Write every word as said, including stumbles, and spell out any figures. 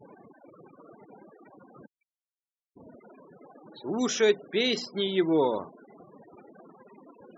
слушать песни его.